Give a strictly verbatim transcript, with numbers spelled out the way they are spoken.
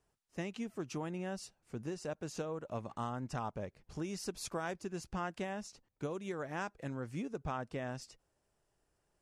Thank you for joining us for this episode of On Topic. Please subscribe to this podcast, go to your app and review the podcast,